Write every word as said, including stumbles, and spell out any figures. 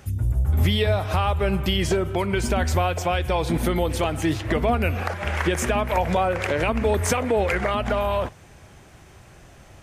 Wir haben diese Bundestagswahl zweitausendfünfundzwanzig gewonnen. Jetzt darf auch mal Rambo Zambo im Adler.